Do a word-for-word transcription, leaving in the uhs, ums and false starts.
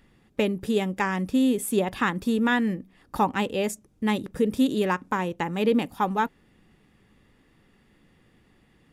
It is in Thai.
เป็นเพียงการที่เสียฐานที่มั่นของ ไอ เอส ในพื้นที่อิรักไปแต่ไม่ได้หมายความว่า